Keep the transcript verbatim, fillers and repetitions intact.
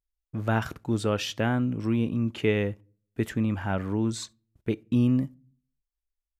وقت گذاشتن روی این که بتونیم هر روز به این